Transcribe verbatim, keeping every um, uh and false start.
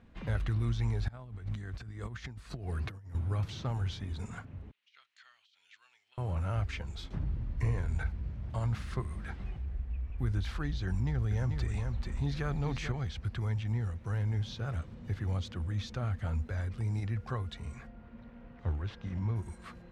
after losing his halibut gear to the ocean floor during a rough summer season. Chuck Carlson is running low on options and on food. With his freezer nearly empty, nearly empty, he's got no he's choice got... but to engineer a brand new setup if he wants to restock on badly needed protein. A risky move,